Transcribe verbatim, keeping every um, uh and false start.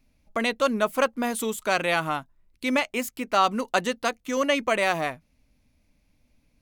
ਆਪਣੇ ਤੋਂ ਨਫ਼ਰਤ ਮਹਿਸੂਸ ਕਰ ਰਿਹਾ ਹਾਂ ਕਿ ਮੈਂ ਇਸ ਕਿਤਾਬ ਨੂੰ ਅਜੇ ਤੱਕ ਕਿਉਂ ਨਹੀਂ ਪੜ੍ਹਿਆ ਹੈ।